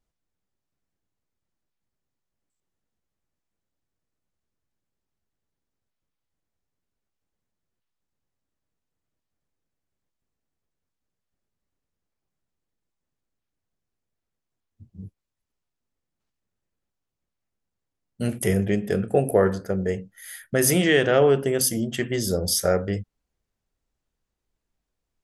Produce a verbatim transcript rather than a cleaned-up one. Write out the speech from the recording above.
Entendo, entendo, concordo também. Mas em geral eu tenho a seguinte visão, sabe?